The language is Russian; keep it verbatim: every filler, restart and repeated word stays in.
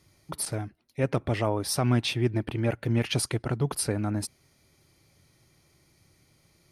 Это, пожалуй, самый очевидный пример коммерческой продукции на настоящий